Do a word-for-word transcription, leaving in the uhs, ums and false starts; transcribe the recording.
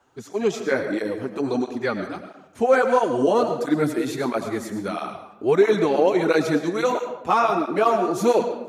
소녀시대 예, 활동 너무 기대합니다. Forever One 들으면서 이 시간 마치겠습니다. 월요일도 열한 시에 누구요? 박명수.